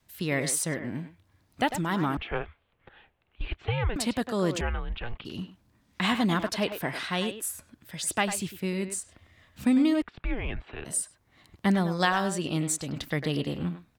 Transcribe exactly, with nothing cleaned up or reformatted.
fear is certain. That's, That's my mantra. You could say I'm a typical, typical adrenaline junkie. I have an appetite for heights, for spicy foods, for new experiences, and a lousy instinct for dating.